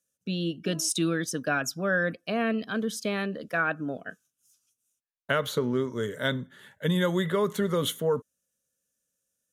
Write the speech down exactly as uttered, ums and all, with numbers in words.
be good stewards of God's word and understand God more. Absolutely. And, and, you know, we go through those four